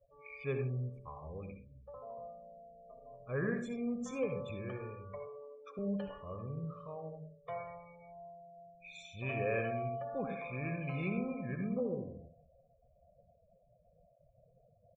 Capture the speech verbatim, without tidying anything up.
深草里。而今渐觉出蓬蒿，时人不识凌云木，